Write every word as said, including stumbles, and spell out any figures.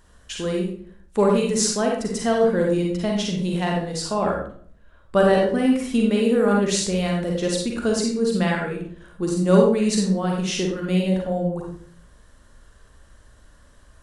for he disliked to tell her the intention he had in his heart. But at length he made her understand that just because he was married was no reason why he should remain at home with